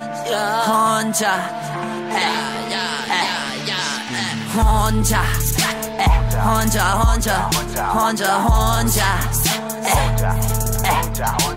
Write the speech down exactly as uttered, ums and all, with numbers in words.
혼자 혼자 혼자 혼자 혼자 혼자